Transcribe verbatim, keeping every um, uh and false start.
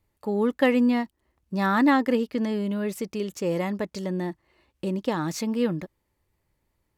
School കഴിഞ്ഞ് ഞാൻ ആഗ്രഹിക്കുന്ന യൂണിവേഴ്സിറ്റിയിൽ ചേരാൻ പറ്റില്ലെന്ന് എനിക്ക് ആശങ്കയുണ്ട്.